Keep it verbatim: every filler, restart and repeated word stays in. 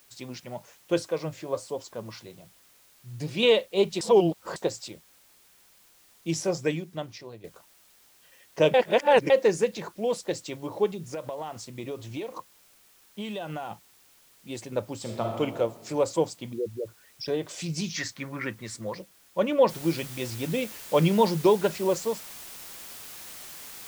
Всевышнему, то есть, скажем, философское мышление. Две эти легкости и создают нам человека. Когда какая-то из этих плоскостей выходит за баланс и берет вверх, или она, если, допустим, там только философски берет вверх, человек физически выжить не сможет. Он не может выжить без еды, он не может долго философствовать.